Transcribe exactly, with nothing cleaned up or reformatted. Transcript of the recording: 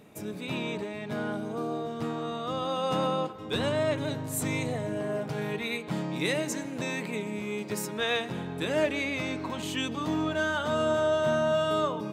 तस्वीरें ना हो बेरुत सी है मेरी ये जिंदगी जिसमें तेरी खुशबू ना हो।